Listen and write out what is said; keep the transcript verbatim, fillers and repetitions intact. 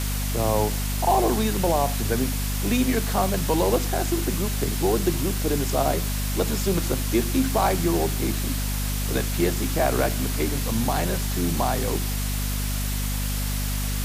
So all are reasonable options. I mean, leave your comment below. Let's kind of see what the group thinks. What would the group put in this eye? Let's assume it's a fifty-five-year-old patient with a P S C cataract and the patient's a minus two myope.